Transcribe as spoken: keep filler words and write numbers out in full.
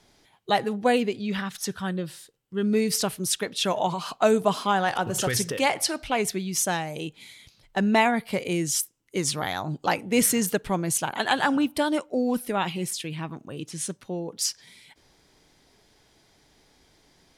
like the way that you have to kind of remove stuff from scripture or over highlight other or stuff to it. Get to a place where you say, America is Israel. Like this is the promised land. And, and, and we've done it all throughout history, haven't we? To support